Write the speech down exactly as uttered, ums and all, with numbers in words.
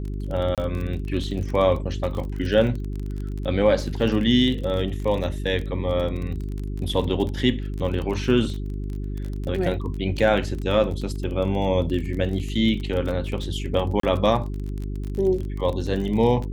Euh, puis aussi une fois quand j'étais encore plus jeune. Euh, mais ouais, c'est très joli. Euh, une fois, on a fait comme euh, une sorte de road trip dans les Rocheuses avec ouais. un camping-car, et cetera. Donc ça, c'était vraiment des vues magnifiques. La nature, c'est super beau là-bas. Mm. On a pu voir des animaux.